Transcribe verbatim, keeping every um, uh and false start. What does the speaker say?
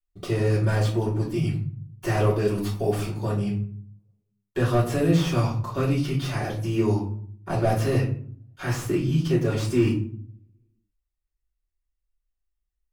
که مجبور بودیم در رو به رود قفل کنیم به خاطر شاهکاری که کردی و البته خستگی که داشتی.